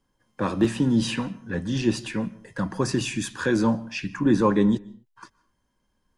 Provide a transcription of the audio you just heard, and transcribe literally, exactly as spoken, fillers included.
Par définition, la digestion est un processus présent chez tous les organismes.